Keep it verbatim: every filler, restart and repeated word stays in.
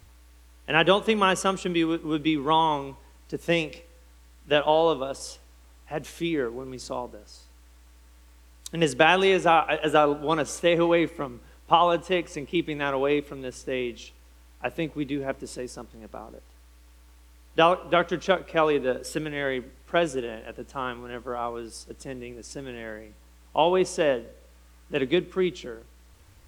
And I don't think my assumption be, would be wrong to think that all of us had fear when we saw this. And as badly as I, as I want to stay away from politics and keeping that away from this stage, I think we do have to say something about it. Doctor Chuck Kelly, the seminary president at the time, whenever I was attending the seminary, always said that a good preacher